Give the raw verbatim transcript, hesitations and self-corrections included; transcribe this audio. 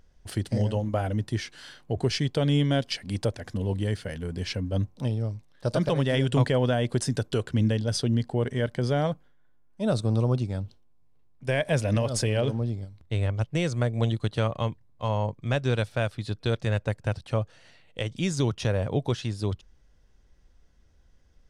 fit módon bármit is okosítani, mert segít a technológiai fejlődés ebben. Így van. Tehát nem tudom, hogy eljutunk-e a... odáig, hogy szinte tök mindegy lesz, hogy mikor érkezel. Én azt gondolom, hogy igen. De ez lenne Én a cél. Gondolom, hogy igen. Igen, mert nézd meg mondjuk, hogyha a, a medőre felfűzött történetek, tehát hogyha egy izzócsere, okos izzócsere,